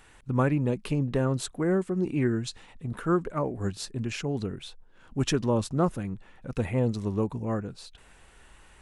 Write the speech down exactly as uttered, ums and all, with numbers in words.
The mighty neck came down square from the ears and curved outwards into shoulders, which had lost nothing at the hands of the local artist.